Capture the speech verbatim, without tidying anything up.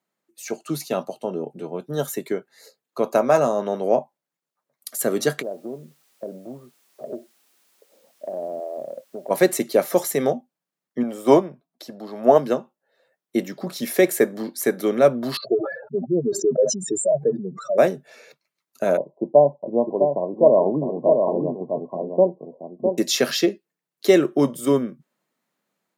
surtout, ce qui est important de, de retenir, c'est que quand tu as mal à un endroit, ça veut dire que la zone, elle bouge trop. Euh, donc en fait, c'est qu'il y a forcément une zone qui bouge moins bien, et du coup, qui fait que cette, bou- cette zone-là bouge trop. C'est ça, en fait, notre travail. Euh, c'est pas pouvoir de le cervical. Alors oui, on va travailler sur le cervical. C'est de chercher quelle autre zone